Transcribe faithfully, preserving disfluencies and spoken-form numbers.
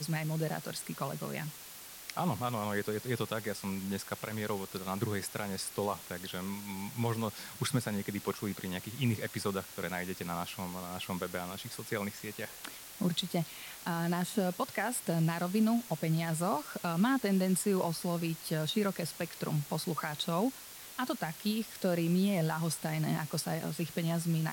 sme aj moderátorskí kolegovia. Áno, áno, áno, je to, je, to, je to tak. Ja som dneska premiérovo teda na druhej strane stola, takže možno už sme sa niekedy počuli pri nejakých iných epizódach, ktoré nájdete na našom, na našom webe a našich sociálnych sieťach. Určite. Náš podcast Na rovinu o peniazoch má tendenciu osloviť široké spektrum poslucháčov, a to takých, ktorým nie je ľahostajné, ako sa s ich peniazmi